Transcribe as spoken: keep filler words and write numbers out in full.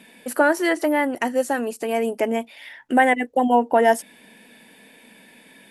Los conocidos tengan acceso a mi historia de internet, van a ver cómo colas